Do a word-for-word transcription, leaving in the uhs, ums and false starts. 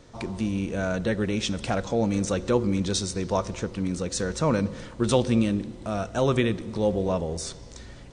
the uh, degradation of catecholamines like dopamine, just as they block the tryptamines like serotonin, resulting in uh, elevated global levels.